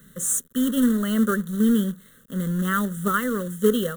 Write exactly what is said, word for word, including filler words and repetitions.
a speeding Lamborghini in a now viral video.